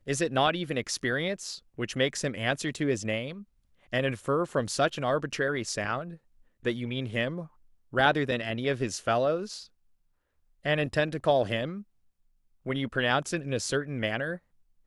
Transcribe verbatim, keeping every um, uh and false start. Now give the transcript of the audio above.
Is it not even experience which makes him answer to his name, and infer from such an arbitrary sound that you mean him rather than any of his fellows, and intend to call him when you pronounce it in a certain manner,